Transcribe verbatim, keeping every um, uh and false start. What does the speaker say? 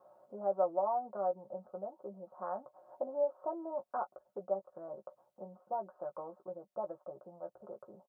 He has a long garden implement in his hand, and he is sending up the death rate in slug circles with a devastating rapidity.